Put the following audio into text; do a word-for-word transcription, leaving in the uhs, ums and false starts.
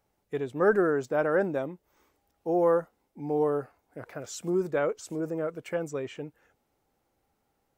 it is murderers that are in them, or more you know, kind of smoothed out, smoothing out the translation,